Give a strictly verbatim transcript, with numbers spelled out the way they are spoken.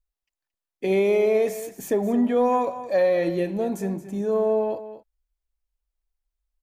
Es, según yo, eh, yendo en sentido